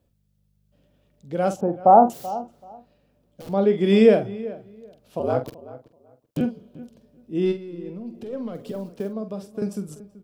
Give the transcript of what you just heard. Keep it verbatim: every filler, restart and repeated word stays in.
Graça e paz. É uma alegria falar com você e num tema que é um tema bastante